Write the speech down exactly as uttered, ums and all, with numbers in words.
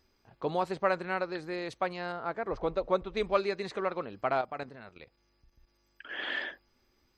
¿Cómo haces para entrenar desde España a Carlos? ¿Cuánto, cuánto tiempo al día tienes que hablar con él para, para entrenarle?